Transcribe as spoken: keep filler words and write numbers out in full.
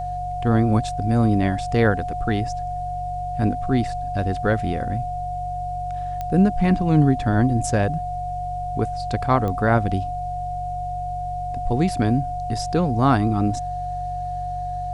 during which the millionaire stared at the priest, and the priest at his breviary. Then the pantaloon returned and said, with staccato gravity, "The policeman is still lying on the